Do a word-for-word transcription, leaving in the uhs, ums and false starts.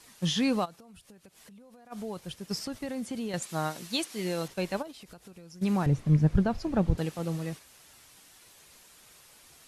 живо о том, что это клевая работа, что это супер интересно. Есть ли вот твои товарищи, которые занимались, там, не знаю, продавцом работали, подумали,